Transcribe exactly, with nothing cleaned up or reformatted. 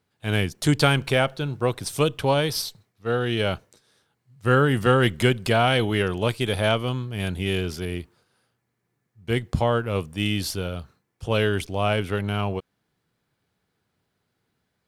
and a two-time captain, broke his foot twice. Very, uh, very, very good guy. We are lucky to have him, and he is a big part of these uh, players' lives right now.